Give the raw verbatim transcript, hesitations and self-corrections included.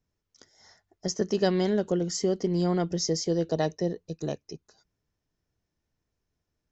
Estèticament, la col·lecció tenia una apreciació de caràcter eclèctic.